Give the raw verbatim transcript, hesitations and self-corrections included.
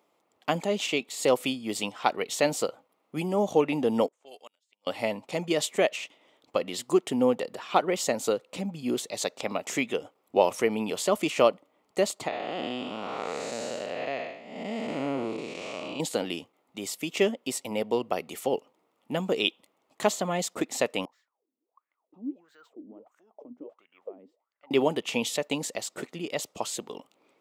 Anti-shake selfie using heart rate sensor. We know holding the Note four on a single hand can be a stretch, but it is good to know that the heart rate sensor can be used as a camera trigger. While framing your selfie shot, test instantly. This feature is enabled by default. Number eight. Customize quick settings. Power users who want full control of the device and they want to change settings as quickly as possible.